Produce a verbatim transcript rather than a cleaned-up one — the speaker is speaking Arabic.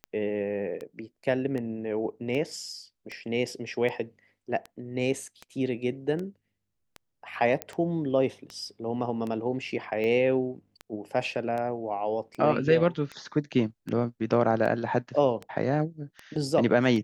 آه، بيتكلم ان و- ناس مش ناس مش واحد، لا ناس كتير جدا حياتهم لايفلس، اللي هم هم مالهمش حياة و- وفشلة اه، زي وعواطلية. برضو في سكويد جيم اللي هو بيدور على اقل حد في اه الحياه و- يعني يبقى بالظبط. ميت.